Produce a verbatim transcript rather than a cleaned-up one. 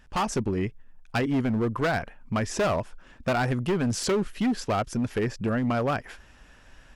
Possibly, I even regret, myself, that I have given so few slaps in the face during my life.